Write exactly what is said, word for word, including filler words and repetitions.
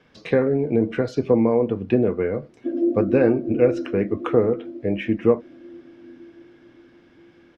carrying an impressive amount of dinnerware, but then an earthquake occurred and she dropped.